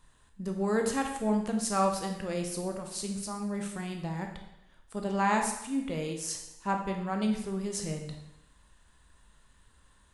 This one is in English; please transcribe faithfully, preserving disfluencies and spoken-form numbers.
The words had formed themselves into a sort of sing-song refrain that, for the last few days, had been running through his head.